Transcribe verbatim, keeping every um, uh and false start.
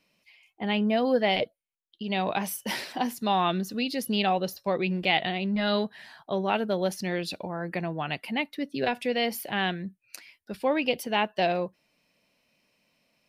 And I know that, you know, us, us moms, we just need all the support we can get. And I know a lot of the listeners are going to want to connect with you after this. Um, before we get to that though,